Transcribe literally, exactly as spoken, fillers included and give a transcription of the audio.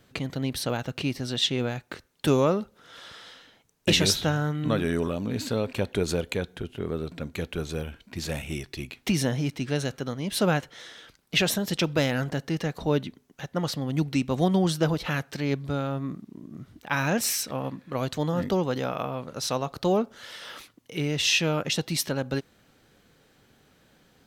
a Népszavát a kétezres évektől, és egész aztán... Nagyon jól emlékszel, kétezer-kettőtől vezettem kétezer-tizenhétig. tizenhétig vezetted a Népszavát, és aztán egyszer csak bejelentettétek, hogy hát nem azt mondom, hogy nyugdíjba vonulsz, de hogy hátrébb állsz a rajtvonaltól, vagy a, a szalaktól, és, és a tiszteletbeli